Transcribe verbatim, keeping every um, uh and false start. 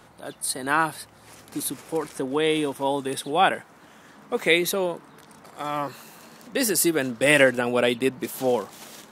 That's enough to support the weight of all this water. Okay, so uh, this is even better than what I did before.